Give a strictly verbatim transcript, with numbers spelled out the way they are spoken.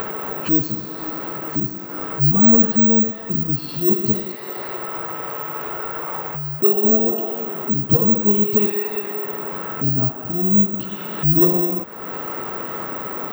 chosen. It says, management initiated, board interrogated, and approved long